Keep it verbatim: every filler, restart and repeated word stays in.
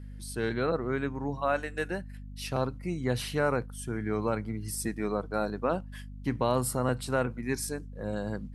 söylüyorlar. Öyle bir ruh halinde de şarkıyı yaşayarak söylüyorlar gibi hissediyorlar galiba. Ki bazı sanatçılar bilirsin